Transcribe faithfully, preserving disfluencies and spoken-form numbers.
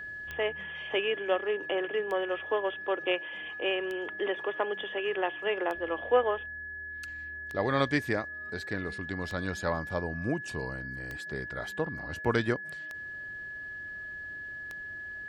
seguir los, el ritmo de los juegos porque eh, les cuesta mucho seguir las reglas de los juegos. La buena noticia es que en los últimos años se ha avanzado mucho en este trastorno. Es por ello